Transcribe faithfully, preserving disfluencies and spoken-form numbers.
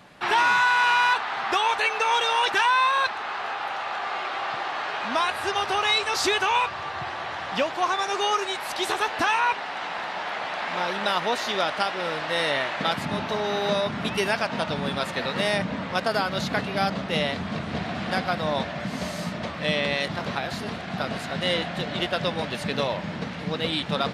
同点ゴールを置いた松本玲のシュート、横浜のゴールに突き刺さった。まあ今星は多分ね松本を見てなかったと思いますけどね、まあ、ただあの仕掛けがあって中の、えー、多分林だったんですかね、入れたと思うんですけど、ここでいいトラップ